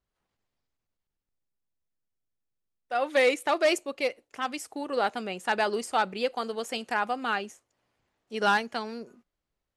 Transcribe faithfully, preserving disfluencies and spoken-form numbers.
Talvez, talvez, porque tava escuro lá também, sabe? A luz só abria quando você entrava mais. E lá, então.